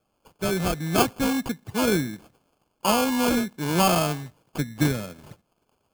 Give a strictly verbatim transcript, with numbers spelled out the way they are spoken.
They had nothing to prove, only love to give.